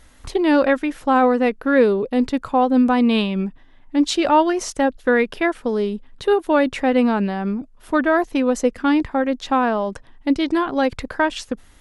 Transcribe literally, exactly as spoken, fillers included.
to know every flower that grew and to call them by name, and she always stepped very carefully to avoid treading on them, for Dorothy was a kind-hearted child and did not like to crush the